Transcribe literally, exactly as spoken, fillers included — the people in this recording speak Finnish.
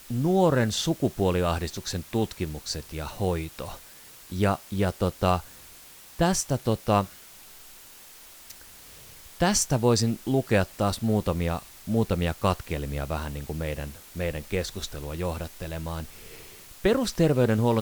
nuoren sukupuoliahdistuksen tutkimukset ja hoito. Ja, ja tota, tästä, tota, tästä voisin lukea taas muutamia, muutamia katkelmia vähän niin kuin meidän, meidän keskustelua johdattelemaan. Perusterveydenhuollon